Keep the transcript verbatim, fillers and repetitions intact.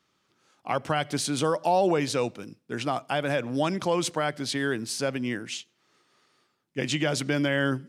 Our practices are always open. There's not, I haven't had one closed practice here in seven years. Guys, you guys have been there